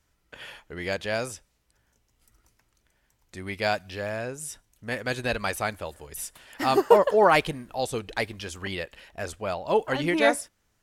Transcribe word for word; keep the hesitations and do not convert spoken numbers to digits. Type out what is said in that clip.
Do we got Jazz? Do we got Jazz? Imagine that in my Seinfeld voice. Um, or, or I can also I can just read it as well. Oh, are I'm you here, here, Jazz?